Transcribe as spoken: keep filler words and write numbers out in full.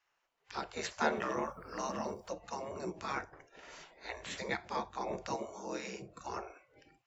Pakistan lorong tukong import and Singapore kong tung hui con